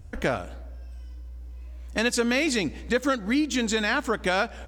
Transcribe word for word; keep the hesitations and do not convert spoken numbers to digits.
Africa. And it's amazing. Different regions in Africa